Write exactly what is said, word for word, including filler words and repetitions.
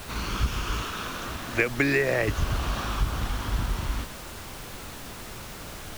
Да блять.